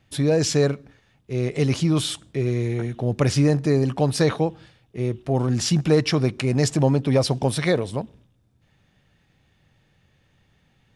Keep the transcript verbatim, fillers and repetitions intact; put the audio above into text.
posibilidad de ser eh, elegidos eh, como presidente del Consejo eh, por el simple hecho de que en este momento ya son consejeros, ¿no?